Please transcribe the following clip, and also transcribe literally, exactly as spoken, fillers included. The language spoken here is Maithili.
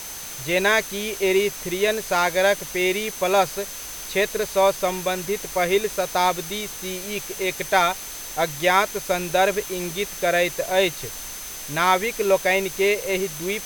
जेना कि एरीथ्रियन सागरक पेरिप्लस क्षेत्रसँ सम्बन्धित पहिल शताब्दी सीइक एकटा अज्ञात सन्दर्भ इंगित करैत अछि, नाविक लोकनिकेँ एहि द्वीप